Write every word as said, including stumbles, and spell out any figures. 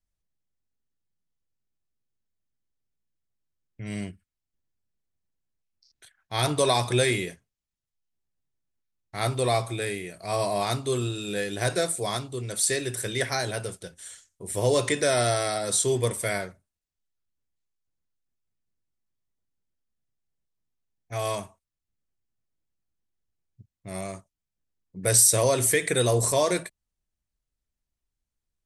مم. عنده العقلية. عنده العقلية اه اه عنده ال- الهدف، وعنده النفسية اللي تخليه يحقق الهدف ده. فهو كده سوبر فعلا. اه اه بس هو الفكر لو خارق.